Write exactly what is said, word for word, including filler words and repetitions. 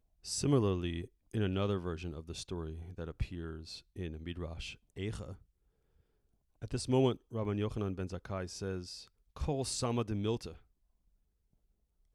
Similarly, in another version of the story that appears in Midrash Eicha, at this moment, Rabban Yochanan ben Zakkai says, Kol Sama de Milta.